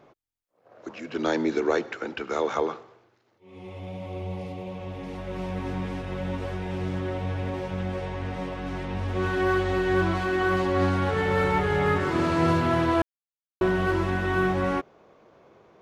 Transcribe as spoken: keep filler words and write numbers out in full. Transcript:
Would you deny me the right to enter Valhalla?